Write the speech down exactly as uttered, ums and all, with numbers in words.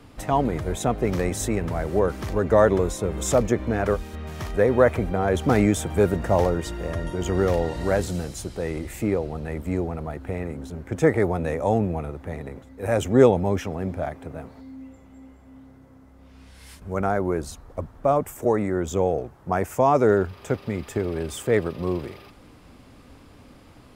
tell me there's something they see in my work, regardless of the subject matter. They recognize my use of vivid colors, and there's a real resonance that they feel when they view one of my paintings, and particularly when they own one of the paintings. It has real emotional impact to them. When I was about four years old, my father took me to his favorite movie.